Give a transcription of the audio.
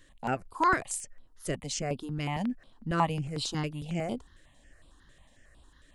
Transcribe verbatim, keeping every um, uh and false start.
"Of course," said the Shaggy Man, nodding his shaggy head.